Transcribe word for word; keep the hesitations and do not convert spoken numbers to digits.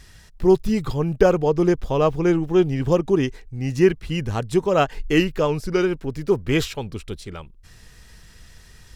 প্রতি ঘণ্টার বদলে ফলাফলের উপর নির্ভর করে নিজের ফি ধার্য করা এই কাউন্সেলরের প্রতি তো বেশ সন্তুষ্ট ছিলাম।